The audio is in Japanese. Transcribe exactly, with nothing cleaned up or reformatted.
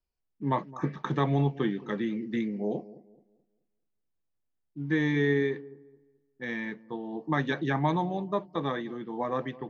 まあ、く果物というかリン、リンゴで、えっと、まあ、や山のもんだったらいろいろわらびと